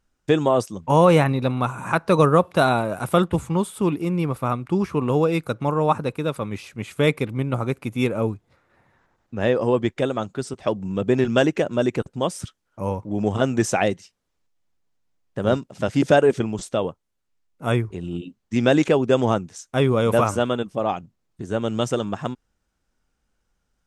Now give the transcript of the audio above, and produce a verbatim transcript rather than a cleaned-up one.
فيلم اصلا. اه يعني لما حتى جربت أ- قفلته في نصه لاني ما فهمتوش، واللي هو ايه كانت مرة واحدة كده، فمش مش فاكر منه حاجات كتير قوي. ما هي هو بيتكلم عن قصة حب ما بين الملكة ملكة مصر اه. ومهندس عادي. اه. تمام، ففي فرق في المستوى. ايوه. ال... دي ملكة وده مهندس. ايوه ايوه ده في فاهمك. زمن الفراعنة، في زمن مثلا محمد